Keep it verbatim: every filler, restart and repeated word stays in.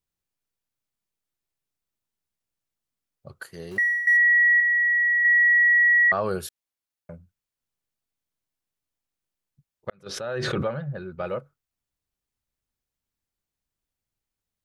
Ok. Wow, es- ¿cuánto está? Discúlpame, el valor.